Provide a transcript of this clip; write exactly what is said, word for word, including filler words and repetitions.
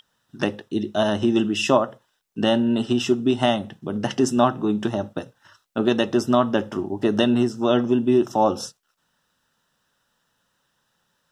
that it, uh, he will be shot, then he should be hanged. But that is not going to happen. Okay, that is not the true. Okay, then his word will be false.